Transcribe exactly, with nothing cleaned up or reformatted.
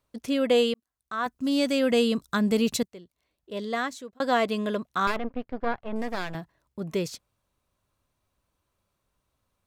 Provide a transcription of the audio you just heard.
വിശുദ്ധിയുടെയും ആത്മീയതയുടെയും അന്തരീക്ഷത്തിൽ എല്ലാ ശുഭകാര്യങ്ങളും ആരംഭിക്കുക എന്നതാണ് ഉദ്ദേശ്യം.